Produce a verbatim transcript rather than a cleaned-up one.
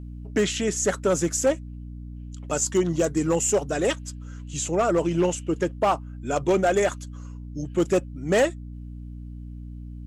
pêcher certains excès, parce qu'il y a des lanceurs d'alerte qui sont là. Alors, ils lancent peut-être pas la bonne alerte, ou peut-être, mais